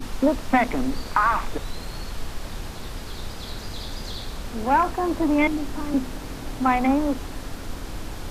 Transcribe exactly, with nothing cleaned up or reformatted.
split seconds after. Welcome to the end of time. My name is